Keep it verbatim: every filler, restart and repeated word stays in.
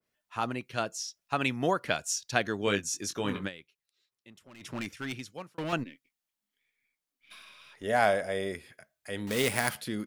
how many cuts, how many more cuts Tiger Woods is going to make in twenty twenty-three. He's one for one, Nick. Yeah, I I may have to